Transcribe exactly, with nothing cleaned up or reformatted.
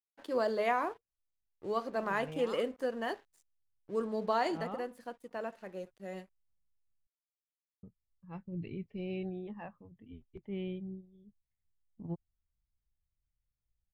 معاكي ولاعة، واخدة معاكي ولاعة. الانترنت والموبايل، ده كده اه. انت خدتي ثلاث حاجات. ها؟ هاخد ايه تاني؟ هاخد ايه تاني؟